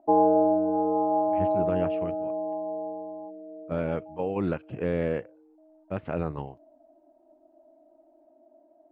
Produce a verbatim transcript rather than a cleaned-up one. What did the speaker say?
بحيث نضيع شوية وقت. أه بقول لك، أه بسأل أنا أهو.